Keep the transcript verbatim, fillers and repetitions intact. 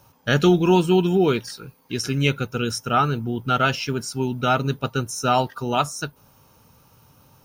Эта угроза удвоится, если некоторые страны будут наращивать свой ударный потенциал класса.